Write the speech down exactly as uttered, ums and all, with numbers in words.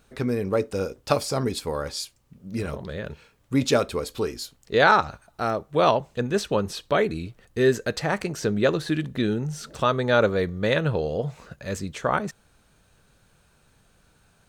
come in and write the tough summaries for us, you know, oh, man. reach out to us, please. Yeah. Uh, well, in this one, Spidey is attacking some yellow-suited goons climbing out of a manhole as he tries